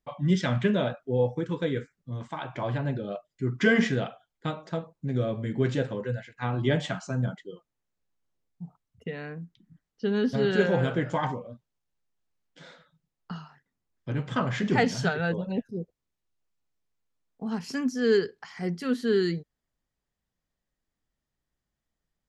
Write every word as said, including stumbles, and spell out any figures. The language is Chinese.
你想真的，我回头可以呃发找一下那个就是真实的，他他那个美国街头真的是他连抢三辆车，天，真的但是最后好像被是抓住了，啊，反正判了十九年还太神了，是多少年？真的是哇！甚至还就是